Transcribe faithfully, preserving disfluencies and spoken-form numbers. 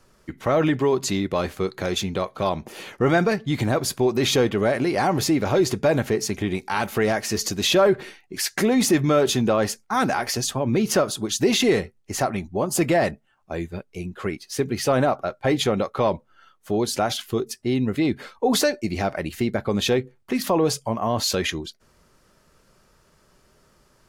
Proudly brought to you by foot coaching dot com. Remember, you can help support this show directly and receive a host of benefits, including ad-free access to the show, exclusive merchandise, and access to our meetups, which this year is happening once again over in Crete. Simply sign up at patreon dot com forward slash foot in review. Also, if you have any feedback on the show, please follow us on our socials.